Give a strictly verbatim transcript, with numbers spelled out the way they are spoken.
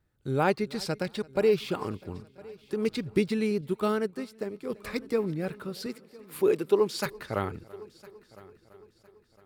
لاجِچہِ سطح چھےٚ پریشان کن تہٕ مےٚ چھ بجلی دکانہٕ دٔسۍ تمہ کیو تھدیو نیرخو سۭتۍ فٲیدٕ تلن سخ کھران۔